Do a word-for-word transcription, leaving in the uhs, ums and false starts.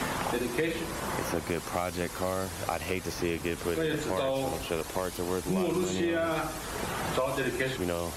Dedication. It's a good project car. I'd hate to see it get put in parts. I'm sure the parts are worth a lot of money. You know,